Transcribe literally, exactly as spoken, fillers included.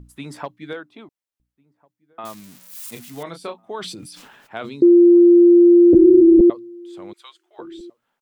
things help you there too. Um, if you want to sell courses, having so and so's course.